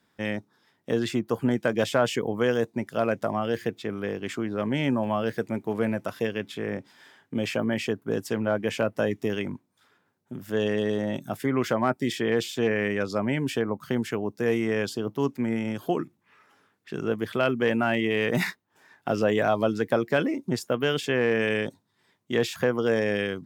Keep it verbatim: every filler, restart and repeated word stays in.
איזושהי תוכנית הגשה שעוברת, נקרא לה את המערכת של רישוי זמין, או מערכת מקוונת אחרת שמשמשת בעצם להגשת ההיתרים. ואפילו שמעתי שיש יזמים שלוקחים שירותי סרטוט מחול, שזה בכלל בעיניי הזיה, אבל זה כלכלי. מסתבר שיש חבר'ה